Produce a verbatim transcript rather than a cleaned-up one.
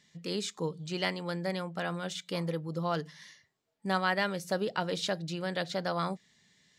तेईस को जिला निबंधन एवं परामर्श केंद्र बुधौल नवादा में सभी आवश्यक जीवन रक्षा दवाओं